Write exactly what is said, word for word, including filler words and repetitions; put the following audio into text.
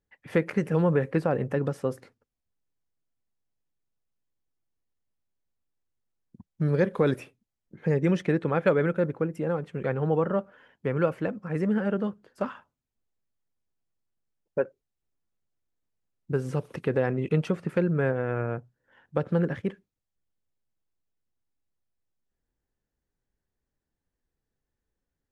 فكرة هما بيركزوا على الإنتاج بس أصلا، من غير كواليتي. هي دي مشكلتهم، عارف؟ لو بيعملوا كده بكواليتي أنا ما عنديش مش... يعني هما بره بيعملوا أفلام عايزين منها إيرادات، صح؟ ب- بالظبط كده. يعني أنت شفت فيلم آه، باتمان الأخير؟